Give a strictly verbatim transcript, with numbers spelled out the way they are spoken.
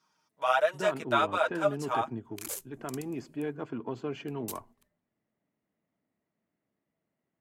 ॿारनि जा Dan किताब huwa अथव terminu छा? tekniku li ta' min jispjega fil-qosor x'inhuwa.